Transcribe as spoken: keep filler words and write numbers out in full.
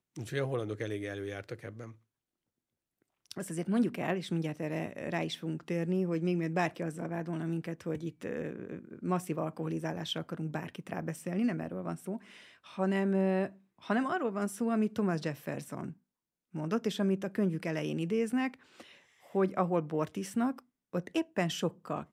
Úgyhogy a hollandok elég előjártak ebben. Azt azért mondjuk el, és mindjárt erre rá is fogunk térni, hogy még mielőtt bárki azzal vádolna minket, hogy itt masszív alkoholizálással akarunk bárkit rábeszélni, nem erről van szó, hanem, hanem arról van szó, amit Thomas Jefferson mondott, és amit a könyvük elején idéznek, hogy ahol bort isznak, ott éppen sokkal